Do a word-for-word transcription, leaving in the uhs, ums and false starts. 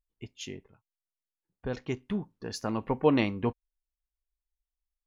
eccetera, perché tutte stanno proponendo